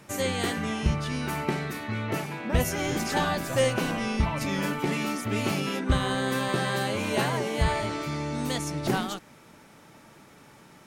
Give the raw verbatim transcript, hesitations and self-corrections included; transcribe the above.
Say I need you. Message cards begging you to please be mine. Message heart.